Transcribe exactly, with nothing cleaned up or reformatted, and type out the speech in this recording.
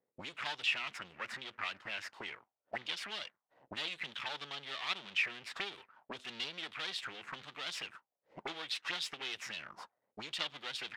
We call the shots on what's in your podcast queue. And guess what? Now you can call them on your auto insurance too, with the Name Your Price tool from Progressive. It works just the way it sounds. You tell Progressive